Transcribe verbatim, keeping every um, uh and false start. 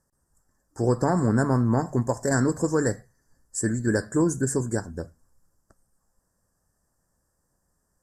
Pour autant, mon amendement comportait un autre volet, celui de la clause de sauvegarde.